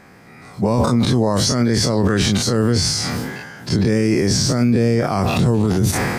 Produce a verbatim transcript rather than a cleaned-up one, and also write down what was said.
Welcome to our Sunday celebration service. Today is Sunday, October the